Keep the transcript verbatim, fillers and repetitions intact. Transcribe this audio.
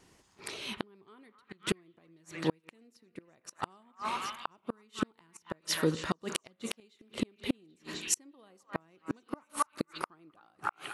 And I'm honored to be joined by Miz Boykins, who directs all operational aspects for the public education campaigns, symbolized by McGruff, the crime dog.